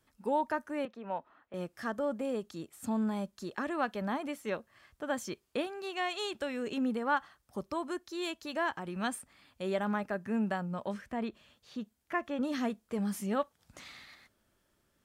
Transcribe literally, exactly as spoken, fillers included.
合格駅も、えー、門出駅、そんな駅あるわけないですよ。ただし縁起がいいという意味では寿駅があります。えー、やらまいか軍団のお二人引っ掛けに入ってますよ。